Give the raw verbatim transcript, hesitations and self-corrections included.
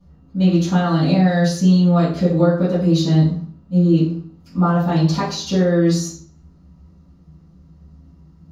maybe trial and error, seeing what could work with the patient, maybe modifying textures,